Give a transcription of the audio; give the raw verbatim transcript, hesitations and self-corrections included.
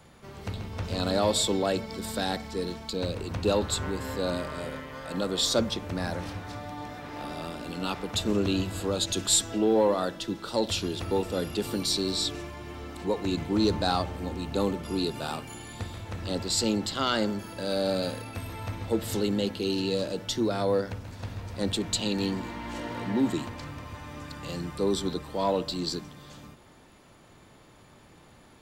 And I also liked the fact that it, uh, it dealt with uh, uh, another subject matter uh, and an opportunity for us to explore our two cultures, both our differences, what we agree about and what we don't agree about, and at the same time, uh, hopefully make a, a two-hour entertaining movie. And those were the qualities that